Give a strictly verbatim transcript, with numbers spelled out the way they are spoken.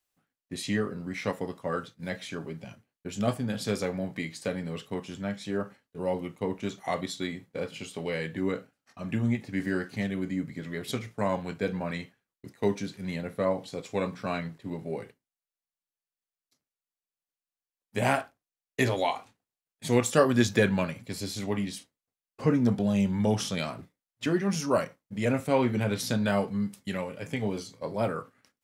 this year and reshuffle the cards next year with them. There's nothing that says I won't be extending those coaches next year. They're all good coaches. Obviously, that's just the way I do it. I'm doing it to be very candid with you because we have such a problem with dead money with coaches in the N F L. So that's what I'm trying to avoid. That is a lot. So let's start with this dead money because this is what he's putting the blame mostly on. Jerry Jones is right. The N F L even had to send out, you know, I think it was a letter